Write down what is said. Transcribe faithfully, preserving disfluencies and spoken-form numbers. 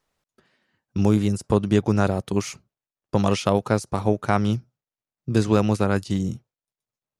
"Mój więc podbiegł na ratusz, po marszałka z pachołkami, by złemu zaradzili."